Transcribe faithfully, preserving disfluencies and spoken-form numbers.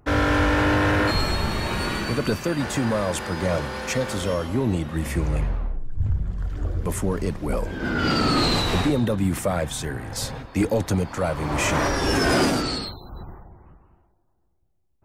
With up to thirty-two miles per gallon, chances are you'll need refueling before it will. The B M W five Series, the ultimate driving machine.